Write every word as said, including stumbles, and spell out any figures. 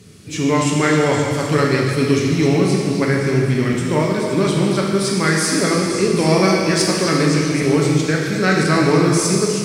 O nosso maior faturamento foi em dois mil e onze, com quarenta e um bilhões de dólares. Nós vamos aproximar esse ano, em dólar, esse faturamento de dois mil e onze, a gente deve finalizar o ano acima dos